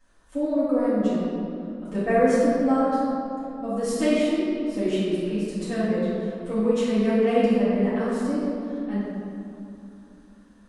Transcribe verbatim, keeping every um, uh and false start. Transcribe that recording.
For grandeur, of the Beresford blood, of the station, so she was pleased to term it, from which her young lady had been ousted, and